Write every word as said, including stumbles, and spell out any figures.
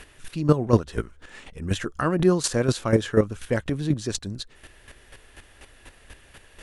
female relative, and Mister Armadale satisfies her of the fact of his existence